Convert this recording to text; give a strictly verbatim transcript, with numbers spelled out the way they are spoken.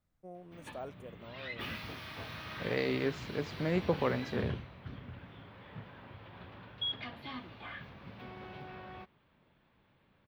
Un stalker, ¿no? Ey, es, es médico forense.